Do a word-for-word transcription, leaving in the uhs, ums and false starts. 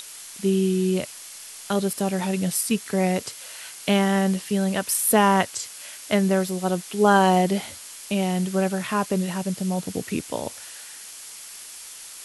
the eldest daughter having a secret and feeling upset, and there was a lot of blood, and whatever happened, it happened to multiple people.